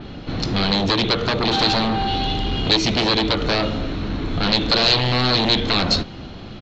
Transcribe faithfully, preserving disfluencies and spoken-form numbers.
आणि Jaripatka police station, ACP Jaripatka आणि crime unit पाच